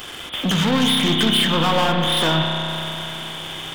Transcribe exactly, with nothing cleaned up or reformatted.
Двое с летучего голландца.